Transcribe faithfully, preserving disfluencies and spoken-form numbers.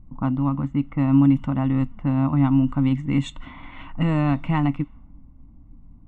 dolgozik monitor előtt, olyan munkavégzést kell neki